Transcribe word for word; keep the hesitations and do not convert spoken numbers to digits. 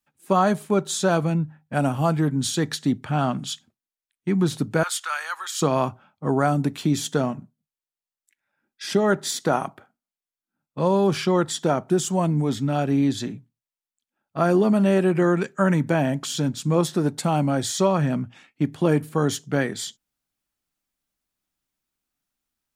five foot seven and one hundred sixty pounds. He was the best I ever saw around the Keystone. Shortstop. Oh, shortstop, this one was not easy. I eliminated er- Ernie Banks since most of the time I saw him, he played first base.